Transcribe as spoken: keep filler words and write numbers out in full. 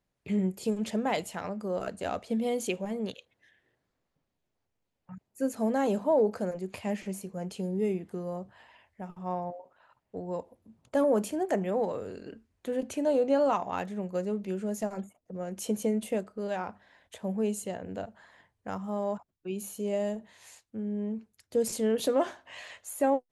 听陈百强的歌，叫《偏偏喜欢你》。自从那以后，我可能就开始喜欢听粤语歌，然后我，但我听的感觉我就是听的有点老啊，这种歌，就比如说像什么《千千阙歌》呀、陈慧娴的，然后有一些，嗯，就其实什么